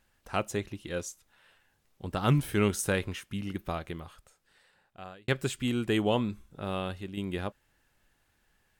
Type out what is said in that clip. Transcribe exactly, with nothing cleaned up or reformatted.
tatsächlich erst unter Anführungszeichen spielbar gemacht. Äh, ich habe das Spiel Day One äh, hier liegen gehabt.